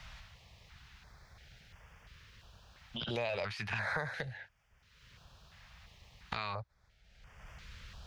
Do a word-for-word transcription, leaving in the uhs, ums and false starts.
لا لا مش ده. اه.